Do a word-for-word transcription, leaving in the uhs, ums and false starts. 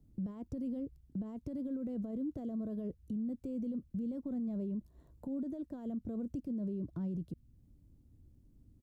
ബാറ്ററികൾ ബാറ്ററികളുടെ വരും തലമുറകൾ ഇന്നത്തേതിലും വില കുറഞ്ഞവയും കൂടുതൽ കാലം പ്രവർത്തിക്കുന്നവയും ആയിരിക്കും.